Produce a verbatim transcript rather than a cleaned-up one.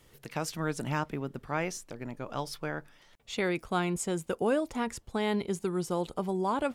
If the customer isn't happy with the price, they're going to go elsewhere. Sherry Klein says the oil tax plan is the result of a lot of